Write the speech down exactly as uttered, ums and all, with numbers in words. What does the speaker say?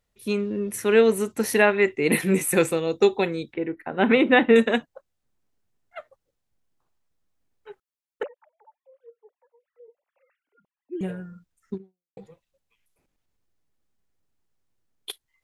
近、それをずっと調べているんですよ。その、どこに行けるかな、みたいな。いや、そう